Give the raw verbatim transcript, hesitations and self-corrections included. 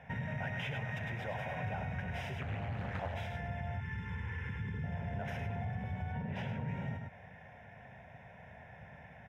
I jumped at his offer without considering the cost. Nothing is free.